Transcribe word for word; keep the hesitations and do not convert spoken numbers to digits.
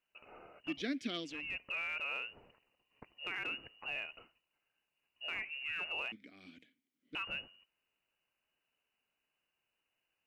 The Gentiles are God.